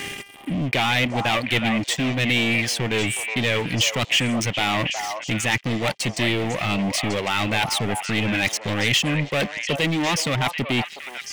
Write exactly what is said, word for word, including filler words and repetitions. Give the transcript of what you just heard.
guide without giving too many sort of, you know, instructions about exactly what to do um, to allow that sort of freedom and exploration. But, but then you also have to be